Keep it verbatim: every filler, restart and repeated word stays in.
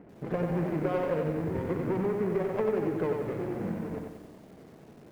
countries without uh, promoting their own agriculture.